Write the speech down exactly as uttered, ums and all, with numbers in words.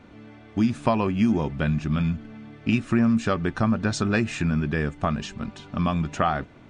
We follow you, O Benjamin. Ephraim shall become a desolation in the day of punishment among the tribes.